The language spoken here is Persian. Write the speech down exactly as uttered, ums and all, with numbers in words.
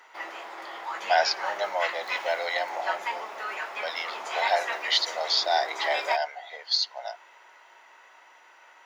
مضمون مادری برایم مهم بود، ولی به هر نوشته را سعی کردم حفظ کنم.